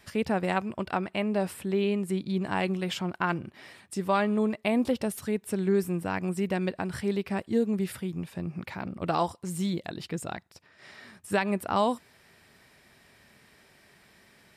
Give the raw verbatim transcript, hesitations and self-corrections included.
Vertreter werden und am Ende flehen sie ihn eigentlich schon an. Sie wollen nun endlich das Rätsel lösen, sagen sie, damit Angelika irgendwie Frieden finden kann. Oder auch sie, ehrlich gesagt. Sie sagen jetzt auch,